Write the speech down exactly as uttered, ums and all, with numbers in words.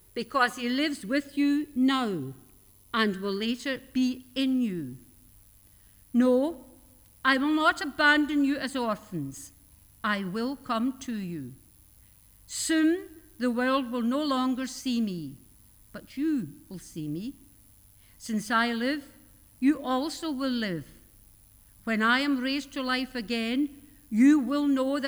because he lives with you now and will later be in you. No, I will not abandon you as orphans. I will come to you. Soon the world will no longer see me, but you will see me. Since I live, you also will live. When I am raised to life again, you will know that